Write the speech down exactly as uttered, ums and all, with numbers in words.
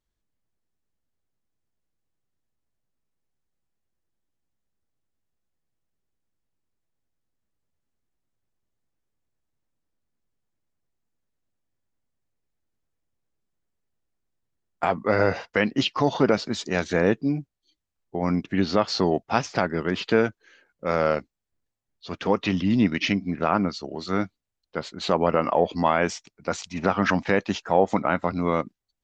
Aber äh, wenn ich koche, das ist eher selten. Und wie du sagst, so Pasta-Gerichte, äh, so Tortellini mit Schinken-Sahnesoße, das ist aber dann auch meist, dass sie die Sachen schon fertig kaufen und einfach nur